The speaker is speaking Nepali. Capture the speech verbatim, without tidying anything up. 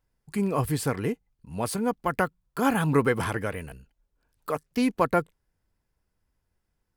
बुकिङ अफिसरले मसँग पटक्क राम्रो व्यवहार गरेनन्। कति पटक